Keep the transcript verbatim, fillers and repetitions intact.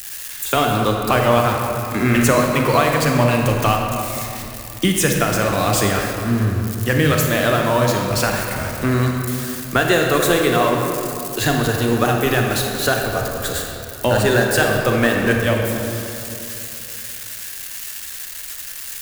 Se on ihan totta. Aika vähän. Mm. Et se on niinku aika semmonen tota, itsestäänselvä asia. Mm. Ja millaista meidän elämä olisi ilman sähköä. Mm. Mä en tiedä, että onko se ikinä ollut semmosessa niinku vähän pidemmässä sähkökatkoksessa. Oh. Tai silleen, että sähköt on mennyt. Joo.